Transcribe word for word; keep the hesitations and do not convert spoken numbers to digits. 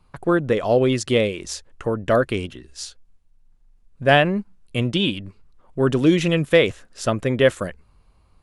Backward they always gaze, toward dark ages. Then, indeed, were delusion and faith something different.